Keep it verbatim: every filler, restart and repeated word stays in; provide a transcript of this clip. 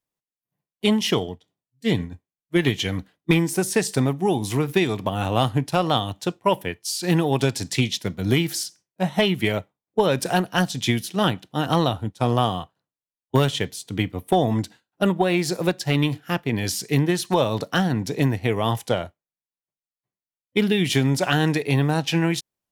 In short, din, religion, means the system of rules revealed by Allah Ta'ala to prophets in order to teach the beliefs, behavior, words and attitudes liked by Allah Ta'ala, worships to be performed, and ways of attaining happiness in this world and in the hereafter. Illusions and imaginary